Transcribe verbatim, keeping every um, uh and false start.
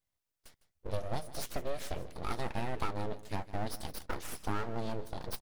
The lift distribution and other aerodynamic characteristics are strongly influenced